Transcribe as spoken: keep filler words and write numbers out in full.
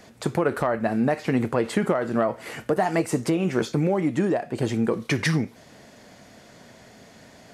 to put a card down. Next turn you can play two cards in a row, but that makes it dangerous. The more you do that, because you can go